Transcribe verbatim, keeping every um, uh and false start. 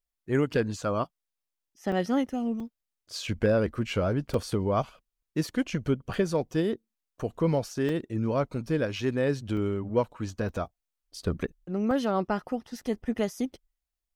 Hello Camille, ça va? Ça va bien et toi, Romain? Super, écoute, je suis ravi de te recevoir. Est-ce que tu peux te présenter pour commencer et nous raconter la genèse de Work with Data, s'il te plaît? Donc moi, j'ai un parcours tout ce qui est de plus classique.